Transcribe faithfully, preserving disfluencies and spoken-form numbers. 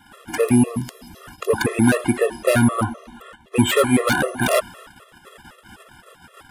كريم وكلماتك التامة من شر ما أبدأ